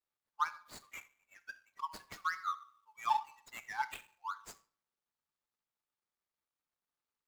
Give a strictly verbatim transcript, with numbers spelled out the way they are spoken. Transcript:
threat of social media, but it becomes a trigger that we all need to take action for it.